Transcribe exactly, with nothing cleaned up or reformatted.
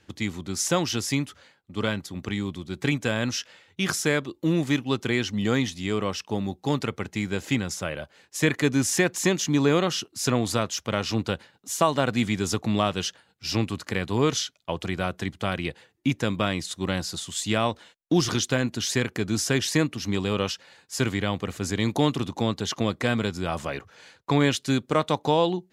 Desportivo de São Jacinto durante um período de trinta anos e recebe um vírgula três milhões de euros como contrapartida financeira. Cerca de setecentos mil euros serão usados para a Junta saldar dívidas acumuladas junto de credores, autoridade tributária e também segurança social. Os restantes, cerca de seiscentos mil euros, servirão para fazer encontro de contas com a Câmara de Aveiro. Com este protocolo,